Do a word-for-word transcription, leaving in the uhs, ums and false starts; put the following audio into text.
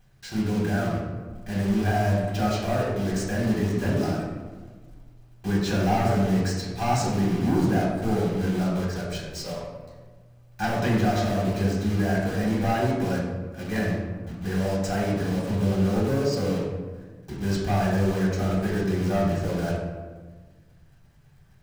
actually go down. And then you had Josh Hart, who extended his deadline, which allows the Knicks to possibly use that full mid-level exception. So I don't think Josh Hart would just do that for anybody, but again, they're all tight, they're all from Villanova, so this is probably their way of trying to figure things out before that.